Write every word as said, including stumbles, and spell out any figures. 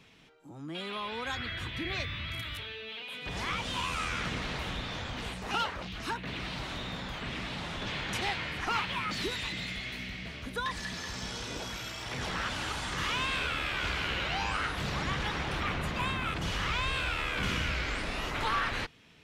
おめえはオラに勝てねえ。行くぞ。